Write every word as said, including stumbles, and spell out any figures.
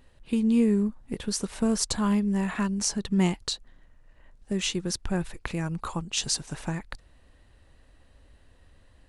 He knew it was the first time their hands had met, though she was perfectly unconscious of the fact.